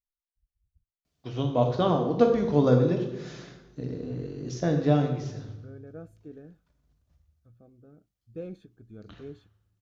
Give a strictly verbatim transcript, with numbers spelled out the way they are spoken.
Uzun baksana, o da büyük olabilir. Ee, sence hangisi? Böyle rastgele kafamda D şıkkı diyorum. D şıkkı.